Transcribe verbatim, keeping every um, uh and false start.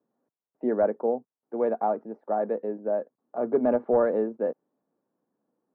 theoretical. The way that I like to describe it is that a good metaphor is that